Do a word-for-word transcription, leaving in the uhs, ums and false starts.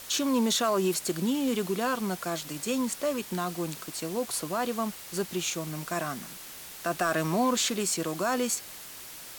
чем не мешало Евстигнею регулярно каждый день ставить на огонь котелок с варевом, запрещенным Кораном. Татары морщились и ругались,